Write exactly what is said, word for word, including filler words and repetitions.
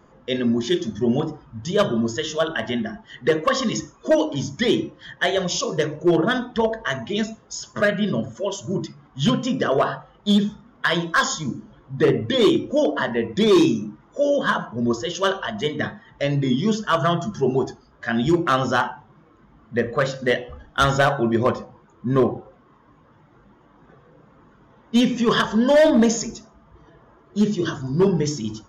and Moshe to promote their homosexual agenda. The question is, who is they? I am sure the Quran talk against spreading of falsehood, yuti dawa. If I ask you, the they, who are the they who have homosexual agenda and they use Abraham to promote, can you answer? The question, the answer will be hot. No. If you have no message, if you have no message,